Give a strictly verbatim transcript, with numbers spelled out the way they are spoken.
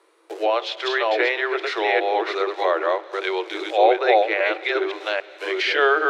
wants to retain your control over their partner, they will do all they can to make sure